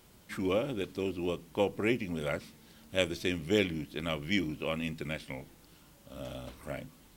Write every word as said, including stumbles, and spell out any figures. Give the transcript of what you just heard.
sure that those who are cooperating with us have the same values and our views on international uh, crime.